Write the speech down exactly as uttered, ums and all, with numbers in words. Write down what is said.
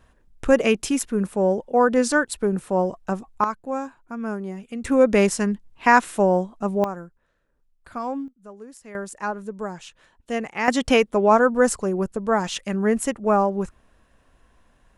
Put a teaspoonful or dessert spoonful of aqua ammonia into a basin half full of water. Comb the loose hairs out of the brush. Then agitate the water briskly with the brush and rinse it well with